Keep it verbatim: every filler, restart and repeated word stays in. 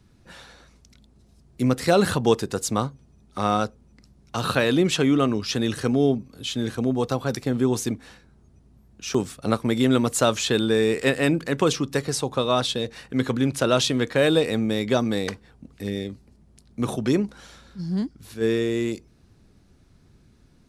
היא מתחילה לחבות את עצמה. החיילים שהיו לנו, שנלחמו, שנלחמו באותם חיידקים וירוסים, שוב, אנחנו מגיעים למצב של, אין, אין, אין פה איזשהו טקס הוקרה שהם מקבלים צלשים וכאלה, הם גם אה, אה, מחובים. Mm-hmm.